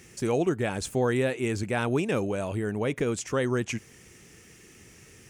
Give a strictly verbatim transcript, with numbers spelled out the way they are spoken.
The older guys for you is a guy we know well here in Waco. It's Trey Richards.